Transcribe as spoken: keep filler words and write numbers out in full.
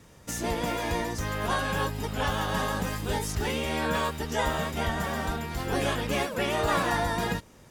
Fire up the crowd, let's clear out the dugout. We're gonna get real loud.